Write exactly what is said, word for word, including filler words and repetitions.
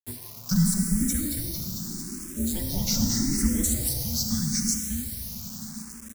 Закончил. Закончил.